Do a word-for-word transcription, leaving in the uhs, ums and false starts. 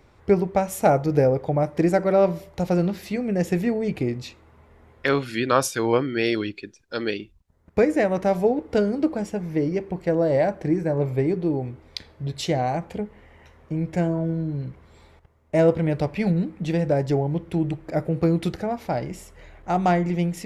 pelo passado dela como atriz. Agora ela tá fazendo filme, né? Você viu Wicked? Eu vi, nossa, eu amei Wicked. Amei. Pois é, ela tá voltando com essa veia, porque ela é atriz, né? Ela veio do, do teatro. Então, ela pra mim é top um, de verdade, eu amo tudo, acompanho tudo que ela faz. A Miley vem em